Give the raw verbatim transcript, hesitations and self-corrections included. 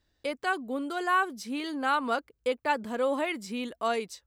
एतय गुन्दोलाव झील नामक एकटा धरोहरि झील अछि।